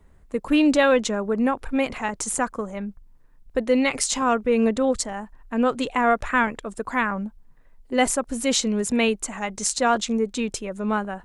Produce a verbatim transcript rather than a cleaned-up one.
The Queen Dowager would not permit her to suckle him, but the next child being a daughter, and not the heir apparent of the crown, less opposition was made to her discharging the duty of a mother.